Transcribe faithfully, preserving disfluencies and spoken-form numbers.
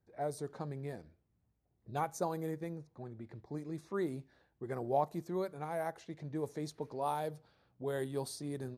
as they're coming in. Not selling anything, it's going to be completely free. We're going to walk you through it, and I actually can do a Facebook Live where you'll see it in